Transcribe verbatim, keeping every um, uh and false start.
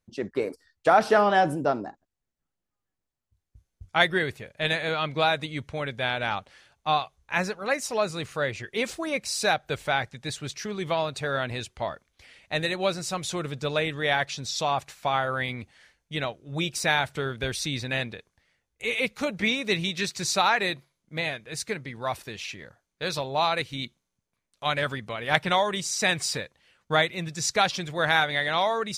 games. Josh Allen hasn't done that. I agree with you, and I'm glad that you pointed that out. Uh, as it relates to Leslie Frazier, if we accept the fact that this was truly voluntary on his part and that it wasn't some sort of a delayed reaction, soft firing, you know, weeks after their season ended, it, it could be that he just decided, man, it's going to be rough this year. There's a lot of heat on everybody. I can already sense it, right, in the discussions we're having. I can already